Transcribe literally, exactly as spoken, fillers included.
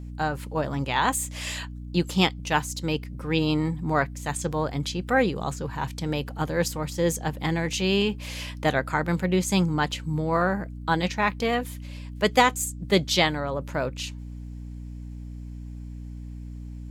of oil and gas. You can't just make green more accessible and cheaper. You also have to make other sources of energy that are carbon producing much more unattractive. But that's the general approach.